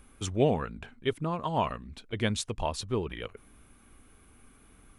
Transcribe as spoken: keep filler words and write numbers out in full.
was warned, if not armed, against the possibility of it.